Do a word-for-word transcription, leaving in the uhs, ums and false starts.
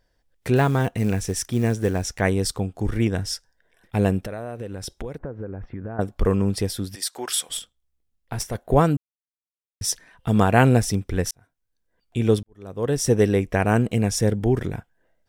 clama en las esquinas de las calles concurridas, a la entrada de las puertas de la ciudad pronuncia sus discursos. ¿Hasta cuándo amarán la simpleza? Y los burladores se deleitarán en hacer burla.